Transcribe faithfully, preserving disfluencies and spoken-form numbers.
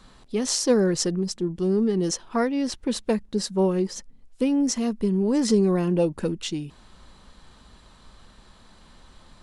"Yes, sir," said Mister Bloom in his heartiest prospectus voice. "Things have been whizzing around Okochee."